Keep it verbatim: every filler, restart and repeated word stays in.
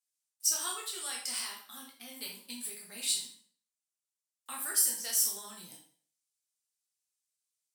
So how would you like to have unending invigoration? Our verse in Thessalonians